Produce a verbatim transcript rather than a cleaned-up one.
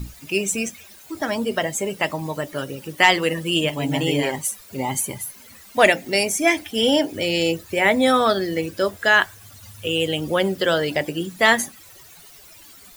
¿Qué decís? Justamente para hacer esta convocatoria. ¿Qué tal? Buenos días, Buenos bienvenida. Días. Gracias. Bueno, me decías que eh, este año le toca el encuentro de catequistas